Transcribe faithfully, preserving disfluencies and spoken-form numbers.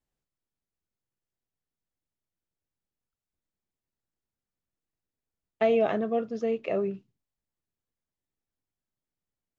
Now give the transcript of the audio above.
ايوه انا برضو زيك قوي.